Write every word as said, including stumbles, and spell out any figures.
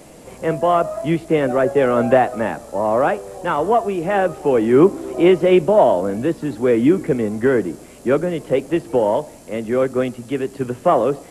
And Bob, you stand right there on that map, all right? Now, what we have for you is a ball, and this is where you come in, Gertie. You're going to take this ball, and you're going to give it to the fellows.